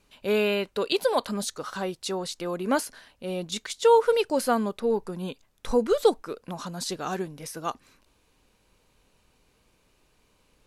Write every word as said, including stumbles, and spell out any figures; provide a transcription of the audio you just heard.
えーと、いつも楽しく拝聴しております。えー、塾長ふみこさんのトークに飛ぶ族の話があるんですが、